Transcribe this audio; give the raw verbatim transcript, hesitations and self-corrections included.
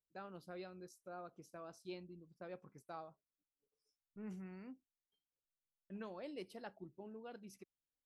no sabía dónde estaba, qué estaba haciendo y no sabía por qué estaba. Ujú. No, él le echa la culpa a un lugar disque.